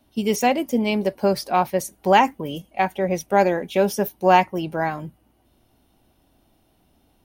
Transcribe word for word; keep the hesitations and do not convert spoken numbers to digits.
He decided to name the post office "Blackley" after his brother Joseph Blackley Brown.